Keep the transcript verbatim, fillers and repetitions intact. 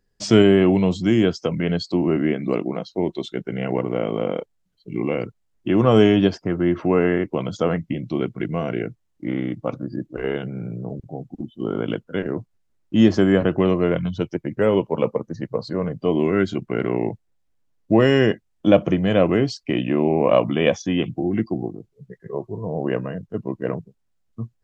Hace unos días también estuve viendo algunas fotos que tenía guardada en el celular y una de ellas que vi fue cuando estaba en quinto de primaria y participé en un concurso de deletreo y ese día recuerdo que gané un certificado por la participación y todo eso, pero fue la primera vez que yo hablé así en público, porque con micrófono, obviamente, porque era un concurso.